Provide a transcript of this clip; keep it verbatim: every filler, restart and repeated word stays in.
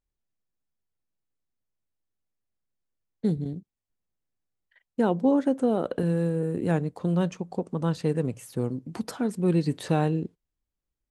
Hı hı. Ya bu arada e, yani konudan çok kopmadan şey demek istiyorum. Bu tarz böyle ritüel